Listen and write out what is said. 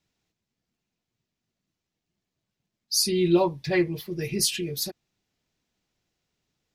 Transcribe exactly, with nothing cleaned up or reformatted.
See log table for the history of such.